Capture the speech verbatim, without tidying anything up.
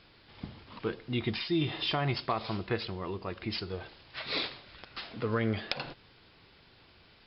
But you could see shiny spots on the piston where it looked like a piece of the the ring